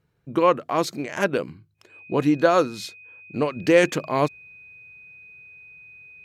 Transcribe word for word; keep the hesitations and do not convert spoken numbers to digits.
God asking Adam what he does not dare to ask